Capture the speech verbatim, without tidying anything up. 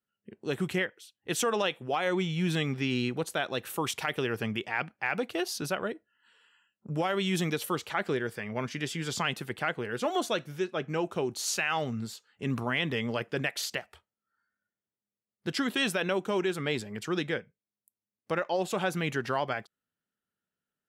Like, who cares? It's sort of like, why are we using the, what's that like first calculator thing? The ab abacus? Is that right? Why are we using this first calculator thing? Why don't you just use a scientific calculator? It's almost like this, like no code sounds in branding like the next step. The truth is that no code is amazing. It's really good, but it also has major drawbacks.